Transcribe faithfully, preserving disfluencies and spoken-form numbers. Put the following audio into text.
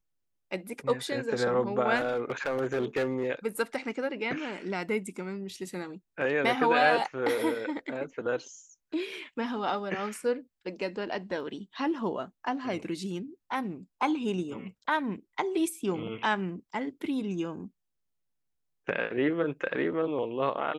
اديك يا اوبشنز ساتر يا عشان رب هو على رخامة الكيمياء. بالظبط احنا كده رجعنا لاعدادي كمان مش لثانوي. ايوه ما انا كده هو قاعد في قاعد في درس. ما هو أول عنصر في الجدول الدوري؟ هل هو مم. الهيدروجين أم الهيليوم مم. أم الليثيوم مم. أم البريليوم؟ تقريبا تقريبا والله اعلم